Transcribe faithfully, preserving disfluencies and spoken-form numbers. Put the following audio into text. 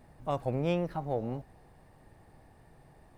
เออผมยิ่งครับผม